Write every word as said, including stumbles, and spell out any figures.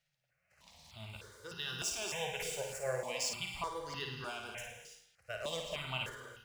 And yeah, this guy's a little bit far, far away, so he probably didn't grab it. That other player might have